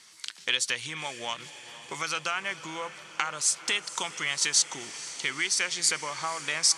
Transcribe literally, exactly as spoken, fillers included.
It is the Himo one. Professor Daniel grew up at a state comprehensive school. He researches about how landscape